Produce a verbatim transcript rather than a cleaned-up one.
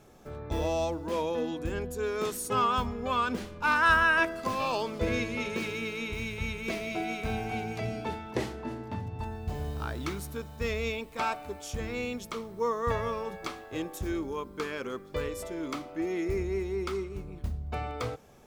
All rolled into someone I call me. I used to think I could change the world into a better place to be.